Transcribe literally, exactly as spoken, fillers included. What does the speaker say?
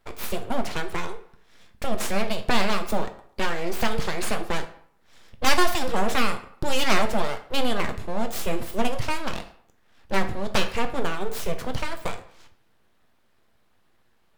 醒入禅房，住持礼拜让座，两人相谈甚欢。来到兴头上，不依老者命令老仆请茯苓汤来。老仆打开布囊，取出汤粉，